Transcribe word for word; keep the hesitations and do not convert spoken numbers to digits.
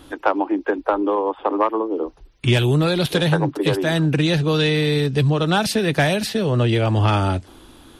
estamos intentando salvarlo, pero... ¿Y alguno de los tres está en riesgo de desmoronarse, de caerse, o no llegamos a